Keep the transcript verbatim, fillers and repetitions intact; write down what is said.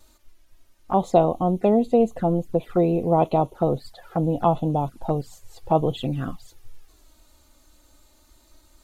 Also, on Thursdays comes the free Rodgau Post from the Offenbach Post's publishing house.